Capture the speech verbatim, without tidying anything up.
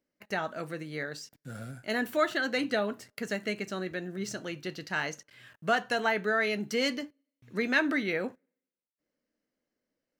out over the years. Uh-huh. And unfortunately they don't, because I think it's only been recently digitized. But the librarian did remember you